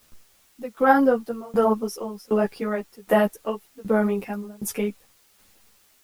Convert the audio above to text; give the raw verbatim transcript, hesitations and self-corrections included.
The ground of the model was also accurate to that of the Birmingham landscape.